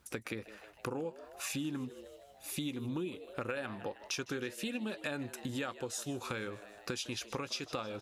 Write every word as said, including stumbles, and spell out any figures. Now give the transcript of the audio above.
таки про фільм, фільми Рембо. Чотири фільми, and я послухаю, точніше прочитаю